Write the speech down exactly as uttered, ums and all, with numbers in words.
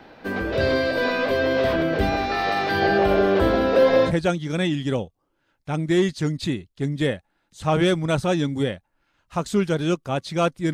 해장기관의 일기로 당대의 정치, 경제, 사회, 문화사 연구에 학술자료적 가치가 뛰어난